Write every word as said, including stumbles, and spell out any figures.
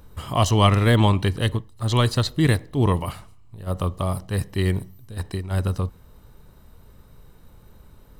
asuinremontit, ei kun taisi olla itse asiassa vireturva, ja tota, tehtiin, tehtiin näitä tot,